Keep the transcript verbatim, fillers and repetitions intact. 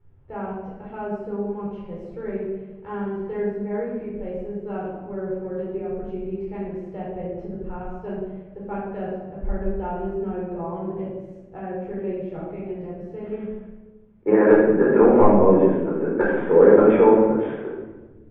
that has so much history, and there's very few places that were afforded the opportunity to kind of step into the past, and the fact that a part of that is now gone, it's uh, truly shocking and devastating. Yeah, the, the Dome One was just, it's a story of a show. It's